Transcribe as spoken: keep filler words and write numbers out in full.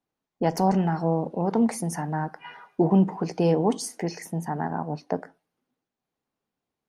Язгуур нь агуу уудам гэсэн санааг, үг нь бүхэлдээ ууч сэтгэл гэсэн санааг агуулдаг.